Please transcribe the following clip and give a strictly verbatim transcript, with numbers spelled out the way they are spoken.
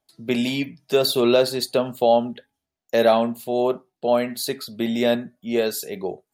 believed the solar system formed around four point six billion years ago.